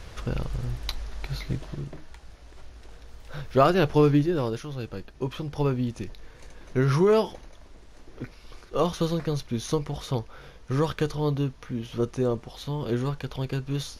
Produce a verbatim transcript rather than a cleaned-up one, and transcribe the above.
Frère, euh, casse les couilles. Je vais arrêter la probabilité d'avoir des choses dans les packs. Option de probabilité. Le joueur hors soixante-quinze plus, cent pour cent. Joueur quatre-vingt-deux plus, vingt et un pour cent. Et joueur quatre-vingt-quatre plus,